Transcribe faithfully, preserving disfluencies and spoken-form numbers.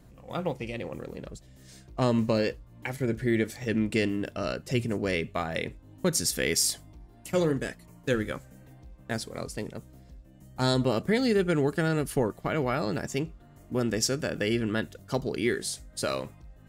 No, I don't think anyone really knows. Um, but after the period of him getting uh, taken away by, what's his face? Kelleran Beck. There we go. That's what I was thinking of. Um, but apparently they've been working on it for quite a while, and I think when they said that, they even meant a couple of years. So